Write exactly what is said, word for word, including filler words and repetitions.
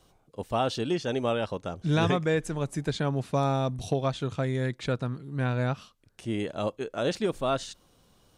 הופעה שלי שאני מארח אותם. למה בעצם רצית שהמופע הבכורה שלך יהיה כשאתה מארח? כי יש לי הופעה